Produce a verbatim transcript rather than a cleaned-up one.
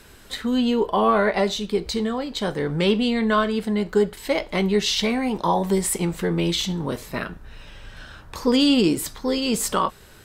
who you are as you get to know each other. Maybe you're not even a good fit and you're sharing all this information with them. Please, please stop